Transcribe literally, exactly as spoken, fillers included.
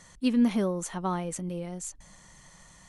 Even the hills have eyes and ears.